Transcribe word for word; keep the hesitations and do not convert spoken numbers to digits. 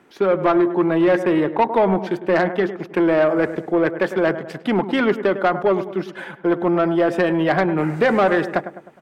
valiokunnan jäsen ja kokoomuksesta, ja hän keskustelee, olette kuulleet tässä lähetyksessä Kimmo Kiljusta, joka on puolustusvaliokunnan jäsen, ja hän on demareista.